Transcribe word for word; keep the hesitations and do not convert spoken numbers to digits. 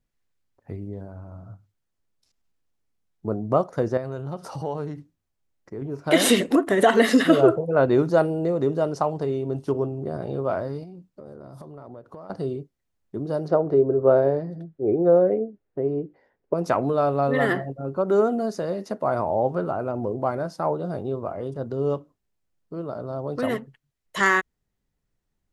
thì uh, mình bớt thời gian lên lớp thôi, kiểu như Cái thế. gì mất thời gian lên Thế là, lớp? thế là điểm danh, nếu mà điểm danh xong thì mình chuồn nha, như vậy. Vậy là hôm nào mệt quá thì điểm danh xong thì mình về nghỉ ngơi. Thì quan trọng là là, Nghĩa là, là là có đứa nó sẽ chép bài hộ, với lại là mượn bài nó sau chẳng hạn, như vậy là được. Với lại là quan nghĩa là trọng thà